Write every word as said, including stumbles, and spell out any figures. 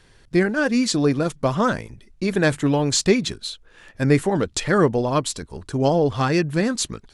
They are not easily left behind, even after long stages, and they form a terrible obstacle to all high advancement.